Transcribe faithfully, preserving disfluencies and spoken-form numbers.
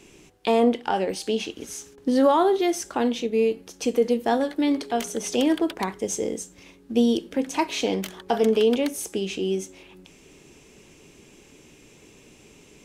and other species. Zoologists contribute to the development of sustainable practices, the protection of endangered species,